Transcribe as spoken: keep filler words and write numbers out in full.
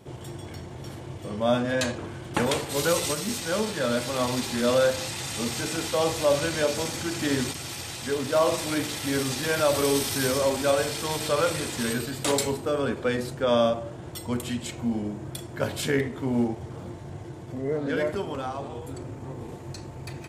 Normálně, jo, on, on nic neuměl jako na huči, ale prostě se stal slavným v Japonsku tím, že udělal kuličky, různě nabrousil a udělali z toho stavebnici, takže si z toho postavili pejska, kočičku, kačenku, měli k tomu návod.